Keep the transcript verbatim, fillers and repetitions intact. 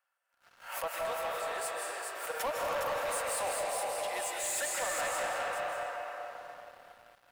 But the good news is, the protocol is solved, which is synchronizing.